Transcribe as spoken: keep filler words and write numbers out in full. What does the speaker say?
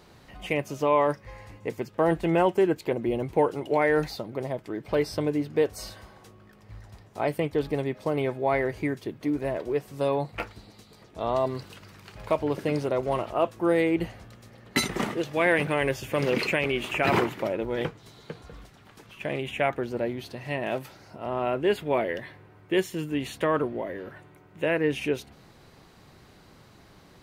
chances are, if it's burnt and melted, it's going to be an important wire, so I'm going to have to replace some of these bits. I think there's going to be plenty of wire here to do that with, though. Um, a couple of things that I want to upgrade. This wiring harness is from those Chinese choppers, by the way. Chinese choppers that I used to have. Uh, this wire, this is the starter wire. That is just